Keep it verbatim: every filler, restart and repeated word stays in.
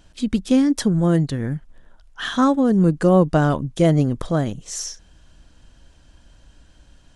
She began to wonder how one would go about getting a place.